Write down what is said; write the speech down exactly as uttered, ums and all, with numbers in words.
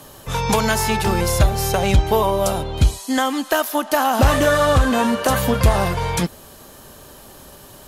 mbona sijui sasa ipo wapi? Namtafuta bado namtafuta.